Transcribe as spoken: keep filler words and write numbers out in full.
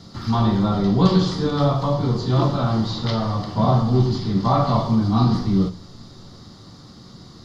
Man ir arī otrs papildus jautājums par būtiskiem pārkāpumiem amnestijos.